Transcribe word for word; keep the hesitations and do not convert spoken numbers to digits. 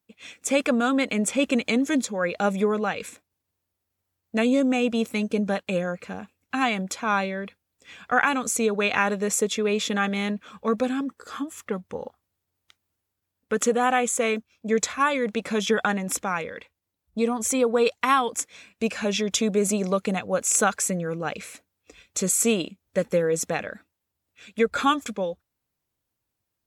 take a moment and take an inventory of your life. Now you may be thinking, but Erica, I am tired, or I don't see a way out of this situation I'm in, or but I'm comfortable. But to that I say, you're tired because you're uninspired. You don't see a way out because you're too busy looking at what sucks in your life to see that there is better. You're comfortable